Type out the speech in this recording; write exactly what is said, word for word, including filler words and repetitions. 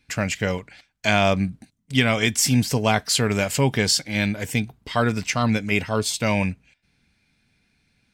trench coat. Um, you know, it seems to lack sort of that focus. And I think part of the charm that made Hearthstone